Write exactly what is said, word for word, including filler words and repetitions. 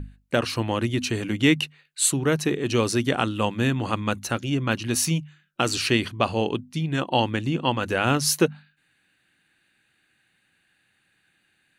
در شماره چهل و یک صورت اجازه علامه محمد تقی مجلسی از شیخ بهاءالدین عاملی آمده است